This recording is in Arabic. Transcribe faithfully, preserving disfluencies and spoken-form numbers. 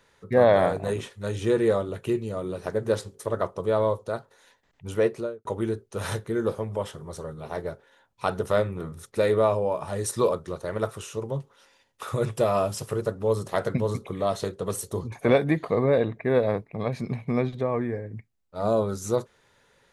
تروح بقى يا نيج- نيجيريا ولا كينيا ولا الحاجات دي عشان تتفرج على الطبيعة بقى وبتاع. مش بعيد تلاقي قبيلة كيلو لحوم بشر مثلا ولا حاجة. حد فاهم، تلاقي بقى هو هيسلقك دلوقتي، هيعملك في الشوربة وانت سفريتك باظت، حياتك باظت كلها عشان انت بس تهت. بس لا، دي قبائل كده ملهاش ملهاش دعوة بيها يعني. اه بالظبط.